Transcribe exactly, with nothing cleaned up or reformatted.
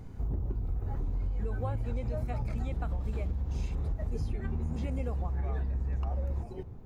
Le roi venait de faire crier par Henriette. Chut, messieurs, vous gênez le roi.